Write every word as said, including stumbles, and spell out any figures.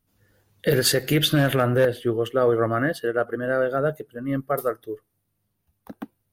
Els equips neerlandès, iugoslau i romanès era la primera vegada que prenien part al Tour.